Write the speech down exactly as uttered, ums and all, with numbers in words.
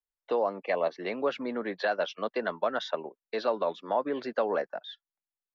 sector en què les llengües minoritzades no tenen bona salut és el dels mòbils i tauletes.